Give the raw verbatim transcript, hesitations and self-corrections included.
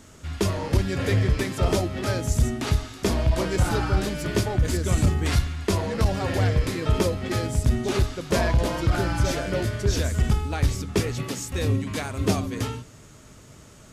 When you're thinking things are hopeless, when they're slipping, losing focus, it's gonna be. You know how whack being broke is, but with the back of the good take notice. Check. Life's a bitch, but still you gotta love it.